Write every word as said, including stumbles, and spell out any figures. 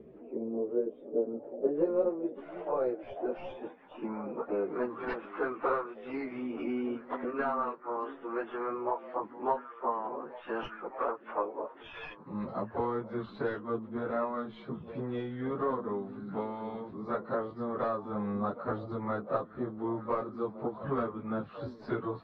Muzycznym. Będziemy robić swoje przede wszystkim. Będziemy w tym prawdziwi i nadal po prostu będziemy mocno, mocno ciężko pracować. A powiedz jeszcze, jak odbierałeś opinię jurorów, bo za każdym razem, na każdym etapie były bardzo pochlebne, wszyscy roz